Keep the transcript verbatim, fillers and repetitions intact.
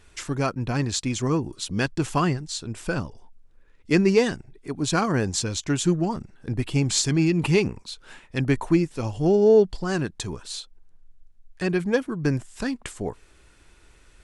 Forgotten dynasties rose, met defiance, and fell. In the end, it was our ancestors who won and became simian kings and bequeathed a whole planet to us, and have never been thanked for